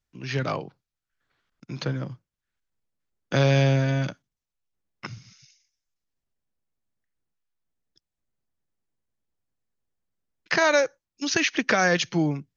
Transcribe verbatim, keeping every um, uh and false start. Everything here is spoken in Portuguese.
no geral, entendeu? É, cara, não sei explicar, é tipo.